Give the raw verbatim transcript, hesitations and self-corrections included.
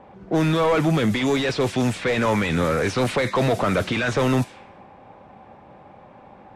un nuevo álbum en vivo y eso fue un fenómeno. Eso fue como cuando aquí lanza un